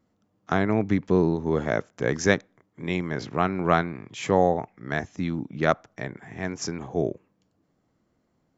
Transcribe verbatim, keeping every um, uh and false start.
I know people who have the exact name as Run Run Shaw Matthew Yap and Hanson Ho